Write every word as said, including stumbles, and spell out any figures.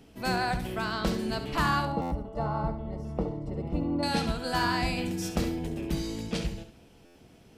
From the powers of darkness to the kingdom of light.